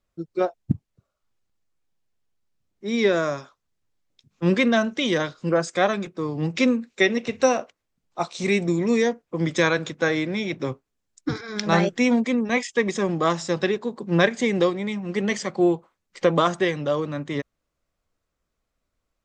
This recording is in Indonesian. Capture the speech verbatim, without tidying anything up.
juga. Iya, mungkin nanti ya, nggak sekarang gitu. Mungkin kayaknya kita akhiri dulu ya pembicaraan kita ini gitu. Mm-mm, baik. Nanti mungkin next kita bisa membahas yang tadi aku menarik sih yang daun ini. Mungkin next aku kita bahas deh yang daun nanti ya.